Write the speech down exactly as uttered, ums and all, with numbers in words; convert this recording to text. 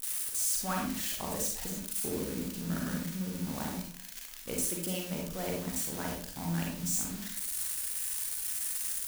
swinish, all this peasant foolery, murmuring, moving away. It's the game they play against the light all night in summer.